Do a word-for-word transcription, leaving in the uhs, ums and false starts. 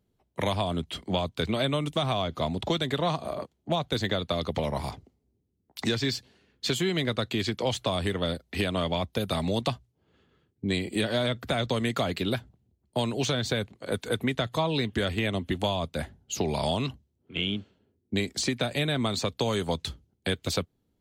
rahaa nyt vaatteisiin. No en ole nyt vähän aikaa, mutta kuitenkin rah- vaatteisiin käytetään aika paljon rahaa. Ja siis se syy, minkä takia sit ostaa hirveän hienoja vaatteita ja muuta, niin, ja, ja, ja tämä toimii kaikille, on usein se, että et, et mitä kalliimpi ja hienompi vaate sulla on, niin. niin sitä enemmän sä toivot, että sä